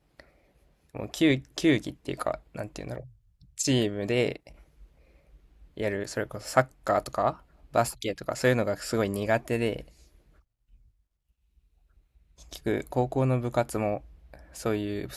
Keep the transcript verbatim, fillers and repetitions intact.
もう球、球技っていうか、なんていうんだろう。チームでやる、それこそサッカーとか、バスケとか、そういうのがすごい苦手で、結局、高校の部活も、そういう